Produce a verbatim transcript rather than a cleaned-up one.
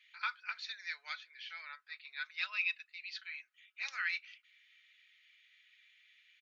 I'm I'm sitting there watching the show and I'm thinking, I'm yelling at the T V screen, Hillary,